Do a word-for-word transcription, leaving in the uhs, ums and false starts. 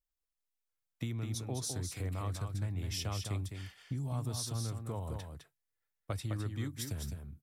Demons also came out of many, shouting, "You are the Son of God." But he rebukes them,